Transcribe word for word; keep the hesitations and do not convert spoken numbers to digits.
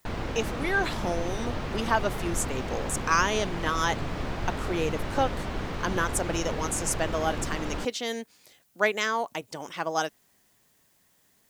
If we're home, we have a few staples. I am not a creative cook. I'm not somebody that wants to spend a lot of time in the kitchen. Right now, I don't have a lot of